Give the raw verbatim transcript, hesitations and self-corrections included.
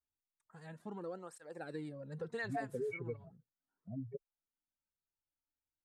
يعني فورمولا واحد والسباقات العاديه، ولا انت قلت لي انا لا فاهم في انت ليه الفورمولا كده؟ واحد؟